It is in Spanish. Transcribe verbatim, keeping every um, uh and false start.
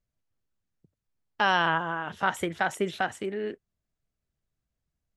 Ah, fácil, fácil, fácil.